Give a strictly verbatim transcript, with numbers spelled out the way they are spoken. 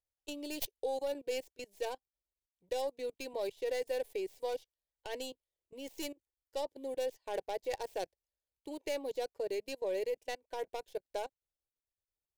English oven बेस pizza, Dove beauty moisturiser face wash आनी Nissin cup noodles काडपाचे आसात, तूं ते म्हज्या खरेदी वळेरेंतल्यान काडपाक शकता?